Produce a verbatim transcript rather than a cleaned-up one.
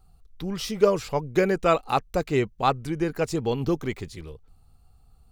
তুলসীগাও সজ্ঞানে তার আত্মাকে পাদ্রীদের কাছে বনধক রেখেছিল